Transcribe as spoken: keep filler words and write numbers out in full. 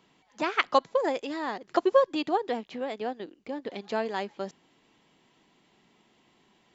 Yeah, got people like yeah, got people they don't want to have children and they want to they want to enjoy life first.